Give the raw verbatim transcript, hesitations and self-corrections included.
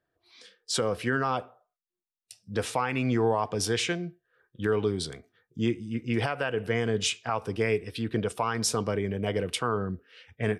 So if you're not defining your opposition, you're losing. You, you, you have that advantage out the gate if you can define somebody in a negative term and